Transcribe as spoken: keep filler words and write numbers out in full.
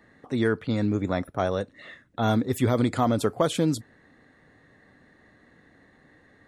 the European movie-length pilot. Um, if you have any comments or questions,